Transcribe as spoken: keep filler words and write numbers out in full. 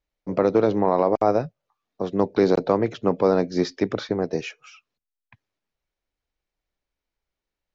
A temperatures molt elevada, els nuclis atòmics no poden existir per si mateixos.